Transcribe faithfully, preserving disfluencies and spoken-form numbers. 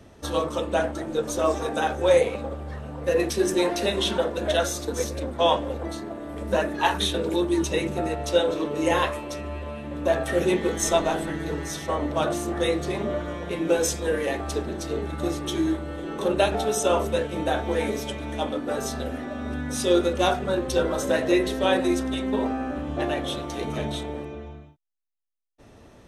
who are conducting themselves in that way, that it is the intention of the Justice Department that action will be taken in terms of the act that prohibits South Africans from participating in mercenary activity, because to conduct yourself in that way is to become a mercenary. So the government uh, must identify these people and actually take action.